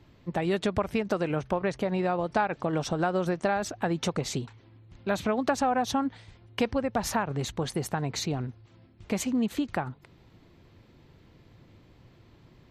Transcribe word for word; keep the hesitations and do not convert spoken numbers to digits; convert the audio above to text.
El treinta y ocho por ciento de los pobres que han ido a votar con los soldados detrás ha dicho que sí. Las preguntas ahora son, ¿qué puede pasar después de esta anexión? ¿Qué significa?